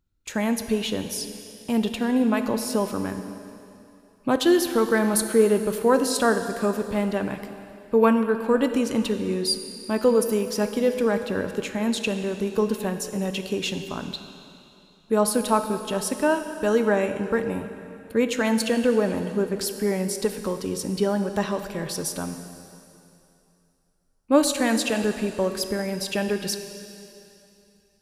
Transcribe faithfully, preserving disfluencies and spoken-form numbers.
Trans patients, and attorney Michael Silverman. Much of this program was created before the start of the COVID pandemic, but when we recorded these interviews, Michael was the executive director of the Transgender Legal Defense and Education Fund. We also talked with Jessica, Billy Ray, and Brittany, three transgender women who have experienced difficulties in dealing with the healthcare system. Most transgender people experience gender dysphoria.